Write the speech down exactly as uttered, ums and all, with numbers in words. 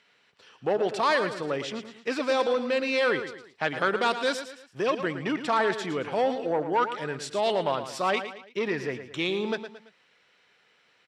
Mobile tire installation is available in many areas. Have you heard about this? They'll bring new tires to you at home or work and install them on site. It is a game